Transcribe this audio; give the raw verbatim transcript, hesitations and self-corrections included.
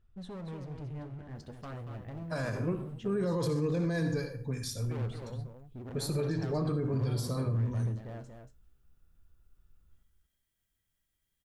Eh, l'unica cosa che mi è venuta in mente è questa, quindi questo per dirti quanto mi può interessare l'argomento.